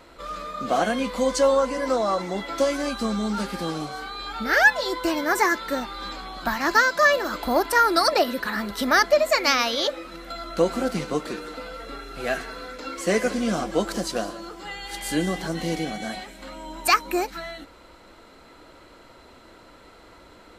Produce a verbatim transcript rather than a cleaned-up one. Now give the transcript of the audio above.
バラに紅茶をあげるのはもったいないと思うんだけど。何言ってるのジャック。バラが赤いのは紅茶を飲んでいるからに決まってるじゃない。ところで僕、いや正確には僕たちは普通の探偵ではない。ジャック、